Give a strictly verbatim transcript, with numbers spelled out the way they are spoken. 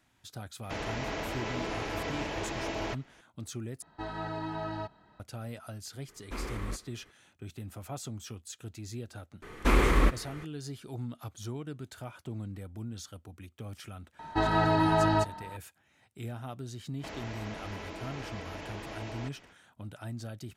Bundestagswahlkampf für die AfD ausgesprochen und zuletzt die Partei als rechtsextremistisch durch den Verfassungsschutz kritisiert hatten. Es handele sich um absurde Betrachtungen der Bundesrepublik Deutschland, sagte er zum Z D F. Er habe sich nicht in den amerikanischen Wahlkampf eingemischt und einseitig